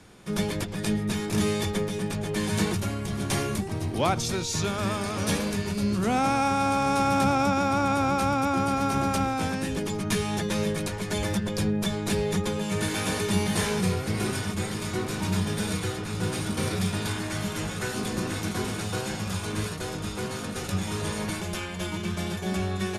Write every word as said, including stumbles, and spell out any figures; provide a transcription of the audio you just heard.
Watch the sun rise.